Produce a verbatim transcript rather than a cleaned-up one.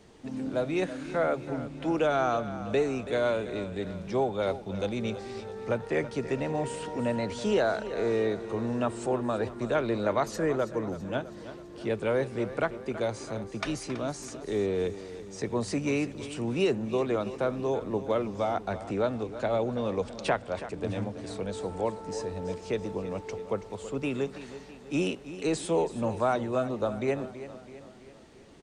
La vieja cultura védica eh, del yoga, Kundalini, plantea que tenemos una energía eh, con una forma de espiral en la base de la columna, que a través de prácticas antiquísimas eh, se consigue ir subiendo, levantando, lo cual va activando cada uno de los chakras que tenemos, que son esos vórtices energéticos en nuestros cuerpos sutiles, y eso nos va ayudando también